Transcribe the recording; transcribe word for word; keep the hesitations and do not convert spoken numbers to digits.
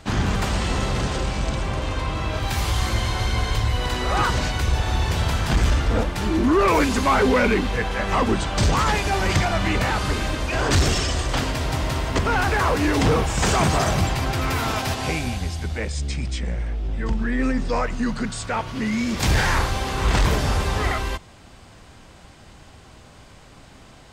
Ruined my wedding! I was finally gonna be happy! Now you will suffer! Pain is the best teacher. You really thought you could stop me?